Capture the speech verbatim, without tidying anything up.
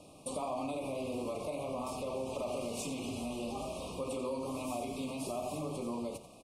उसका ऑनर है, जो वर्कर है वहाँ के, वो प्रॉपर वैक्सीनेशन है, और जो लोग हमें हमारी टीमें साथ हैं और जो लोग